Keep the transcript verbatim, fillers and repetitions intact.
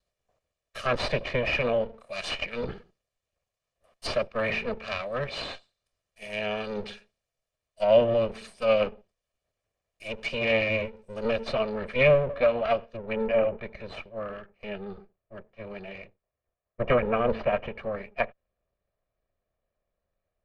constitutional question, separation of powers, and all of the A P A limits on review go out the window because we're in we're doing a we're doing non-statutory